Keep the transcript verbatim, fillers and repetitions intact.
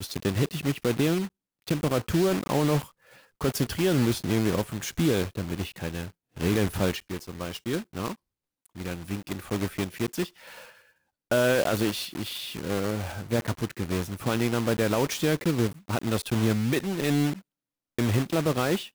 dann hätte ich mich bei den Temperaturen auch noch konzentrieren müssen irgendwie auf ein Spiel, damit ich keine Regeln falsch spiele zum Beispiel. Ja? Wieder ein Wink in Folge vierundvierzig. Äh, also ich, ich äh, wäre kaputt gewesen. Vor allen Dingen dann bei der Lautstärke. Wir hatten das Turnier mitten in, im Händlerbereich.